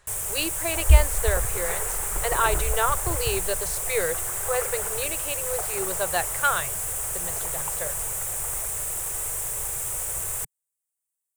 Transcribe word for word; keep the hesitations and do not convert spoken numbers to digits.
We prayed against their appearance, and I do not believe that the spirit who has been communicating with you was of that kind, said Mister Dempster.